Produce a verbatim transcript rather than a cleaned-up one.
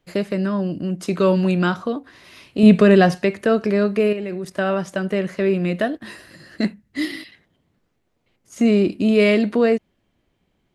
jefe, ¿no? Un, un chico muy majo. Y por el aspecto creo que le gustaba bastante el heavy metal. Sí, y él pues